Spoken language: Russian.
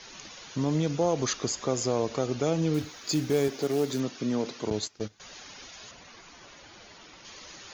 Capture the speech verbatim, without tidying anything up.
Но мне бабушка сказала, когда-нибудь тебя эта родина пнет просто.